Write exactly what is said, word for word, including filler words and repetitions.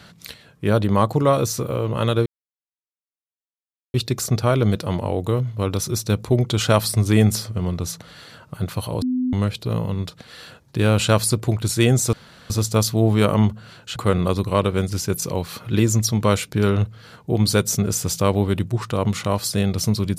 Ja, die Makula ist äh, einer der wichtigsten Teile mit am Auge, weil das ist der Punkt des schärfsten Sehens, wenn man das einfach ausdrücken möchte. Und der schärfste Punkt des Sehens, das ist das, wo wir am können. Also gerade wenn Sie es jetzt auf Lesen zum Beispiel umsetzen, ist das da, wo wir die Buchstaben scharf sehen. Das sind so die